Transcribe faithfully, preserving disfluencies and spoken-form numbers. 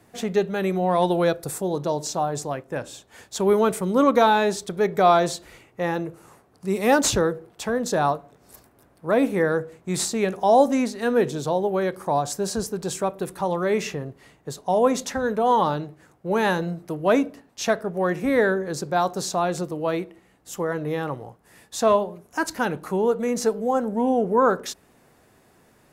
Actually did many more all the way up to full adult size like this. So we went from little guys to big guys, and the answer turns out right here, you see in all these images all the way across, this is the disruptive coloration, is always turned on when the white checkerboard here is about the size of the white square in the animal. So that's kind of cool. It means that one rule works